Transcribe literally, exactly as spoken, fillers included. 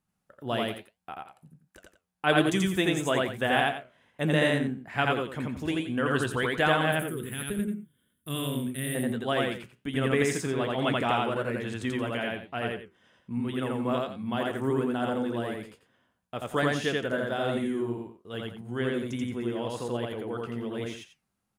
like uh, I would do things like that, and then have a complete nervous breakdown after it happened. Um, and, and like, you know, basically like, oh my God, what did I just do? Like I, I, you know, might have ruined not only like a friendship that I value like really deeply, also like a working relation,